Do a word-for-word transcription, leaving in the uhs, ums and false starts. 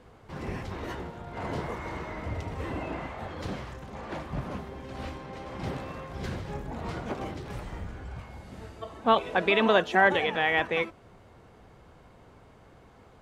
Well, I beat him with a charging attack, I think.